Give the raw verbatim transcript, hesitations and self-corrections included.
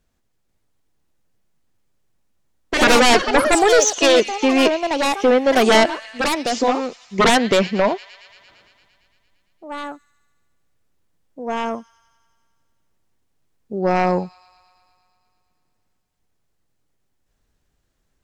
Pero va, los jamones que, que, que, venden allá, que venden allá grandes, son ¿no? grandes, ¿no? Wow. Wow. Wow.